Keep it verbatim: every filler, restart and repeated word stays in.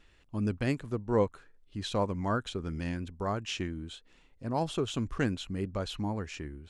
On the bank of the brook he saw the marks of the man's broad shoes, and also some prints made by smaller shoes.